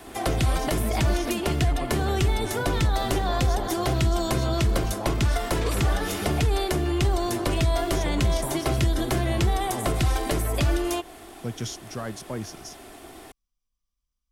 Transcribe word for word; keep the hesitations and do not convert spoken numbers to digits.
Like just dried spices.